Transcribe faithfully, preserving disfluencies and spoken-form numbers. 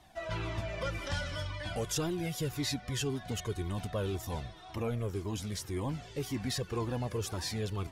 Ο Τσάλι έχει αφήσει πίσω του το σκοτεινό του παρελθόν. Πρώην οδηγός ληστείων, έχει μπει σε πρόγραμμα προστασίας μαρτύρων.